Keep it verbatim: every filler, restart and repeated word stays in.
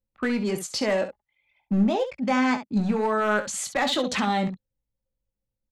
previous tip, make that your special time